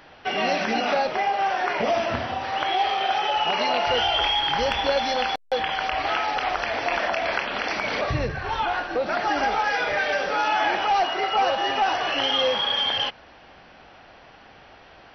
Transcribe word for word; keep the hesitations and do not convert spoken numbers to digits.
одиннадцать. одиннадцать. двести одиннадцать.